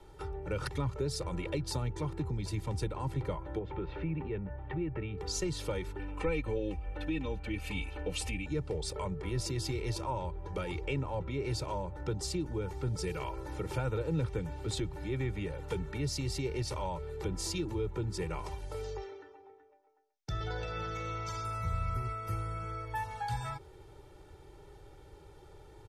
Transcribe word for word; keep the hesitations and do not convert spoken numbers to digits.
Rig klagtes aan die Uitsaai Klagtekommissie van Suid-Afrika. Posbus vier een twee drie ses vyf Craig Hall twee nul twee vier of stuur die e-pos aan b c c s a by n a b s a punt co punt z a. Vir verdere inligting besoek w w w punt b c c s a punt co punt z a.